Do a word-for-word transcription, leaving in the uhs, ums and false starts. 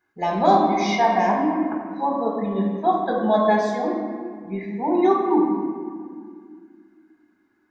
La mort du chaman provoque une forte augmentation du fonds Yoku.